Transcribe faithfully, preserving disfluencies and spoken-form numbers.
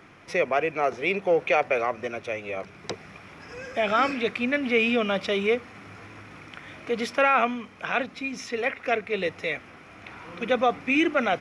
से हमारे नाजरीन को क्या पैगाम देना चाहेंगे आप? पैगाम यकीनन यही होना चाहिए कि जिस तरह हम हर चीज़ सिलेक्ट करके लेते हैं, तो जब आप पीर बनाते